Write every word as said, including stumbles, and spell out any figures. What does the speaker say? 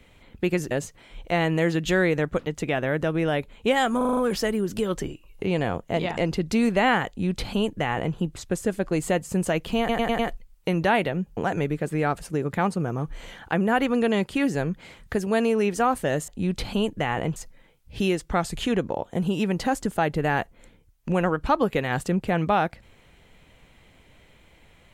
because this, and there's a jury, they're putting it together, they'll be like, yeah, Mueller said he was guilty, you know, and, yeah. and to do that, you taint that. And he specifically said, since I can't indict him, let me, because of the Office of Legal Counsel memo, I'm not even going to accuse him, because when he leaves office, you taint that, and he is prosecutable. And he even testified to that when a Republican asked him, Ken Buck,